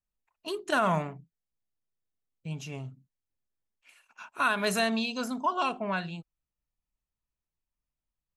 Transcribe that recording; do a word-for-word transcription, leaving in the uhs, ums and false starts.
Então, entendi. Ah, mas amigas não colocam a língua.